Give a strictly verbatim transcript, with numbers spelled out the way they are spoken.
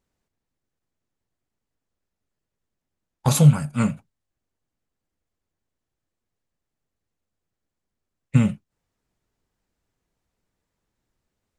あ、そうなんや。うん。うん。